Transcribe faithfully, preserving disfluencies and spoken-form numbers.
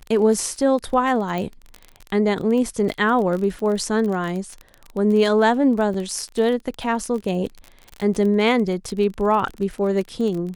It was still twilight, and at least an hour before sunrise, when the eleven brothers stood at the castle gate and demanded to be brought before the king.